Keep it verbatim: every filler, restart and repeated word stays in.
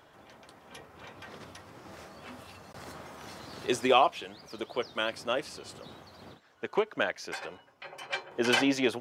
is the option for the Quick Max knife system. The Quick Max system is as easy as